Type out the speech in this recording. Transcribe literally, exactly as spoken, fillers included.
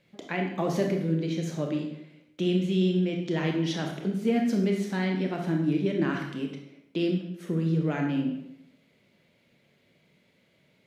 Ein außergewöhnliches Hobby, dem sie mit Leidenschaft und sehr zum Missfallen ihrer Familie nachgeht, dem Freerunning.